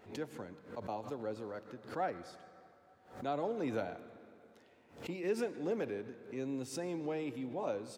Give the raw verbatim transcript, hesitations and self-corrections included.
different about the resurrected Christ. Not only that, he isn't limited in the same way he was